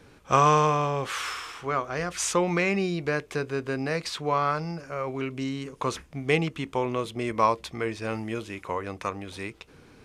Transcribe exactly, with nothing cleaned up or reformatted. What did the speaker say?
Uh, well, I have so many, but uh, the, the next one uh, will be, because many people knows me about Mediterranean music, Oriental music.